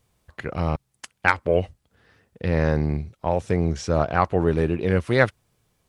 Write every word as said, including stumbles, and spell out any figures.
uh, Apple and all things uh, Apple related. And if we have